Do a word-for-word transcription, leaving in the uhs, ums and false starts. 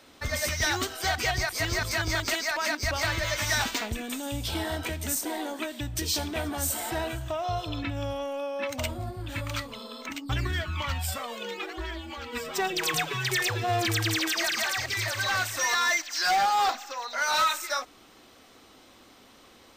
Youths against youths, them a get one fight. And you know you can't take the smell away the dish and them a sell. Oh no. And the brave man sound. And the brave man sound. Tell you what to get down. Yeah, yeah, yeah, yeah.